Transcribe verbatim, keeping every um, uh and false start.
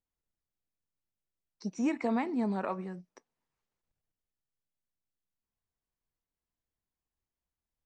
كتير كمان، يا نهار ابيض.